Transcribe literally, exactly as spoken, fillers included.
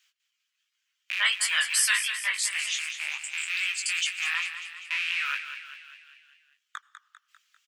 Later, Sony PlayStation ports were released in Japan and Europe.